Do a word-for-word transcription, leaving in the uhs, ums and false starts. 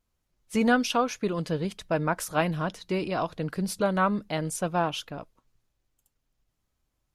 Sie nahm Schauspielunterricht bei Max Reinhardt, der ihr auch den Künstlernamen Anne Savage gab.